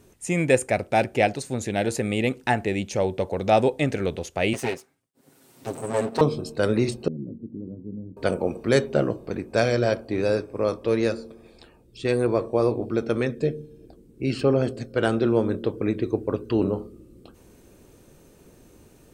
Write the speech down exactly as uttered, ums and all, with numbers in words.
sin descartar que altos funcionarios se miren ante dicho auto acordado entre los dos países. Los documentos están listos, las declaraciones están completas, los peritajes, las actividades probatorias se han evacuado completamente y solo se está esperando el momento político oportuno